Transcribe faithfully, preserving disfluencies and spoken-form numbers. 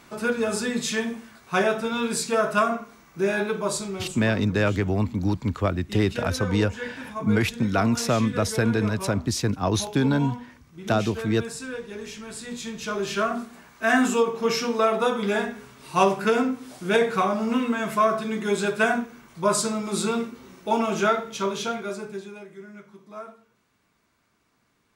Mehr in der gewohnten guten Qualität. Also wir möchten langsam das Sendenetz ein bisschen ausdünnen. Dadurch wird en zor koşullarda bile halkın ve kanunun menfaatini gözeten basınımızın on Ocak Çalışan Gazeteciler Günü'nü kutlar.